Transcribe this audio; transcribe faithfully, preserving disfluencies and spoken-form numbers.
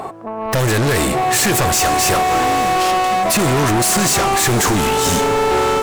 当人类释放想象，就犹如思想生出语义。